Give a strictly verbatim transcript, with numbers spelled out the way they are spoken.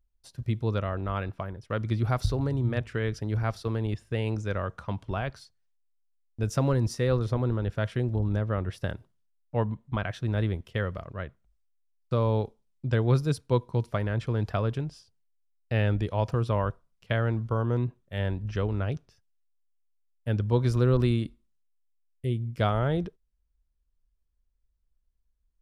to people that are not in finance, right? Because you have so many metrics and you have so many things that are complex that someone in sales or someone in manufacturing will never understand or might actually not even care about, right? So there was this book called Financial Intelligence, and the authors are Karen Berman and Joe Knight. And the book is literally a guide